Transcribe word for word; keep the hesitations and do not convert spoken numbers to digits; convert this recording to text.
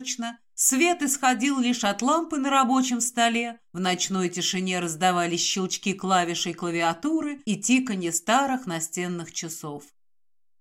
Свет исходил лишь от лампы на рабочем столе, в ночной тишине раздавались щелчки клавишей клавиатуры и тиканье старых настенных часов.